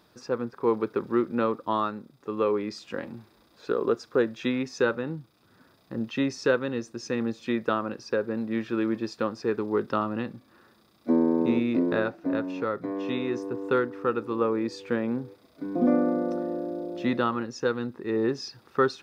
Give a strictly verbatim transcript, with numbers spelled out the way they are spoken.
seventh chord with the root note on the low E string. So let's play G seven, and G seven is the same as G dominant seven. Usually we just don't say the word dominant. E, F, F sharp. G is the third fret of the low E string. G dominant seventh is first